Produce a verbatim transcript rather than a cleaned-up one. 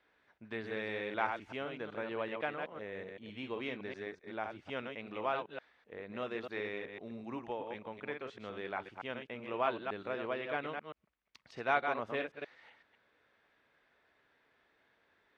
desde la afición del Rayo Vallecano, eh, y digo bien, desde la afición en global, eh, no desde un grupo en concreto, sino de la afición en global del Rayo Vallecano, se da a conocer